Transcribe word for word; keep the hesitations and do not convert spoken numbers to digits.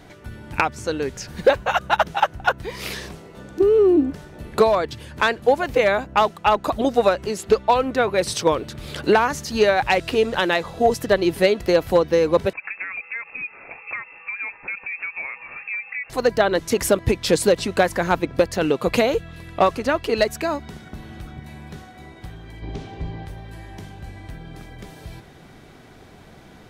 Absolute. mm. God. And over there, I'll, I'll move over, is the Under Restaurant. Last year I came and I hosted an event there for the Robert further down and take some pictures so that you guys can have a better look. Okay, okay, okay, let's go.